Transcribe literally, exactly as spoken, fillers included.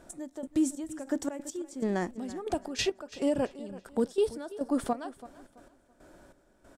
Это пиздец, как отвратительно. Возьмем такой шип, как Error инк. Вот есть у нас такой фанат.